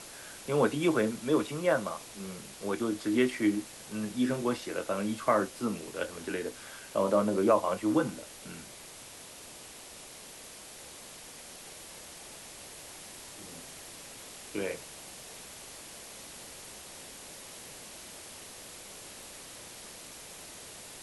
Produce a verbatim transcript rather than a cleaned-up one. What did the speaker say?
因为我第一回没有经验嘛，嗯，我就直接去，嗯，医生给我写了反正一串字母的什么之类的，然后到那个药房去问的，嗯。对。